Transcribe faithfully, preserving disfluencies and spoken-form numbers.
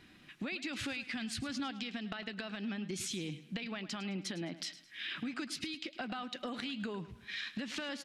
Radio frequency was not given by the government this year. They went on internet. We could speak about Origo, the first